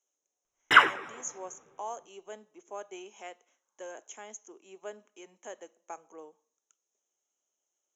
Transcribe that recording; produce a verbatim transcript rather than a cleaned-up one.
And this was all even before they had the chance to even enter the bungalow.